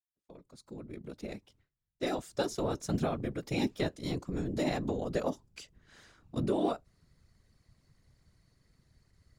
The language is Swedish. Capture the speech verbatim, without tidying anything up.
folk- och skolbibliotek. Det är ofta så att centralbiblioteket i en kommun, det är både och. Och då